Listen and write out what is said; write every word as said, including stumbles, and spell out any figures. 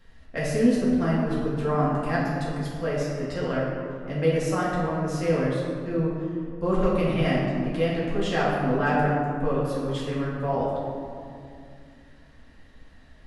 As soon as the plank was withdrawn, the captain took his place at the tiller and made a sign to one of the sailors, who, boat-hook in hand, began to push out from the labyrinth of boats in which they were involved.